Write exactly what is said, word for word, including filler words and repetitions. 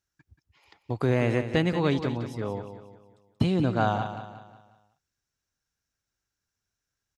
僕ね、絶対猫がいいと思うんですよ。っていうのが、